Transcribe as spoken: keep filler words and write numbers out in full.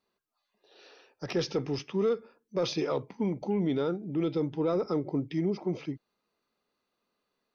Aquesta postura va ser el punt culminant d'una temporada amb continus conflictes.